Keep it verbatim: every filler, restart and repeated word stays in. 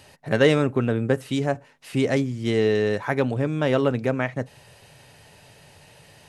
احنا دايما كنا بنبات فيها في اي حاجه مهمه، يلا نتجمع احنا